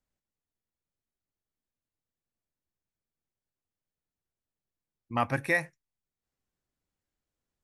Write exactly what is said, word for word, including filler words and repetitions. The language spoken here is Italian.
Ma perché?